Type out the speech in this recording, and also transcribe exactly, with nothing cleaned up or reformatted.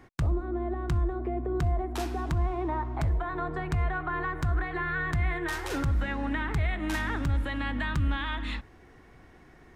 Tómame la mano que tú eres cosa buena. Esta noche quiero bailar sobre la arena. No soy una ajena, no sé nada más.